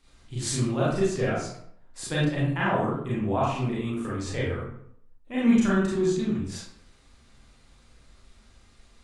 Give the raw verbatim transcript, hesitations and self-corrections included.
He soon left his desk, spent an hour in washing the ink from his hair, and returned to his duties.